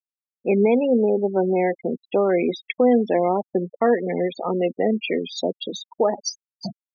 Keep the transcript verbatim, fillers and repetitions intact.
In many Native American stories, twins are often partners on adventures such as quests.